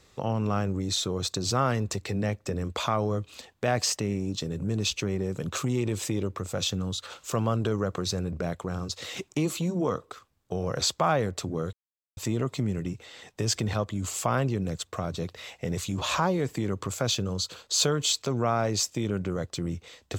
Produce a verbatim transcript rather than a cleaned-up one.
online resource designed to connect and empower backstage and administrative and creative theater professionals from underrepresented backgrounds. If you work or aspire to work in the theater community, this can help you find your next project. And if you hire theater professionals, search the Rise Theater Directory to